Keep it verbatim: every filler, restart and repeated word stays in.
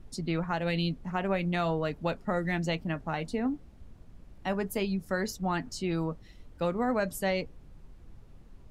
to do? How do I need, how do I know like what programs I can apply to? I would say you first want to go to our website,